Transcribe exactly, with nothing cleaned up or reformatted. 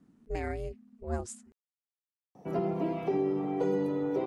Mary Wilson.